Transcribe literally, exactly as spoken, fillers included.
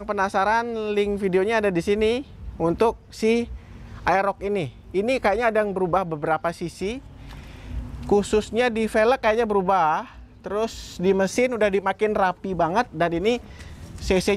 Penasaran, link videonya ada di sini untuk si Aerox ini. Ini kayaknya ada yang berubah beberapa sisi. Khususnya di velg kayaknya berubah. Terus di mesin udah dimakin rapi banget, dan ini cc